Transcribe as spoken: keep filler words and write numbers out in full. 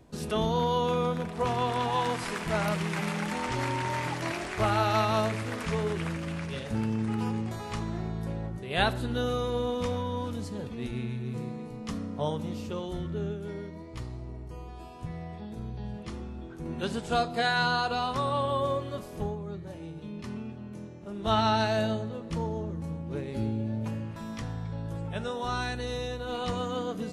Storm across the valley, clouds are rolling again. The afternoon is heavy on your shoulders. There's a truck out on the four lane, a mile or more away, and the whining of his